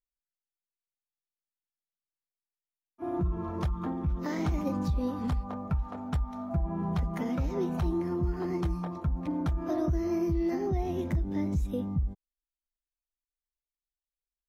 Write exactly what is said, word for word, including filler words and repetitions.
I had a dream, I got everything I wanted, but when I wake up I see